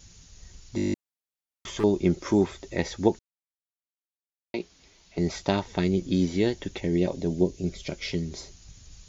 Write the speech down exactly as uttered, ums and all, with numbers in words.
This also improved as work and staff find it easier to carry out the work instructions.